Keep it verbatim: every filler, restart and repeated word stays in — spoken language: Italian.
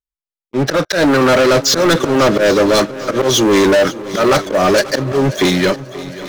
Intrattenne una relazione con una vedova, Rose Wheeler, dalla quale ebbe un figlio.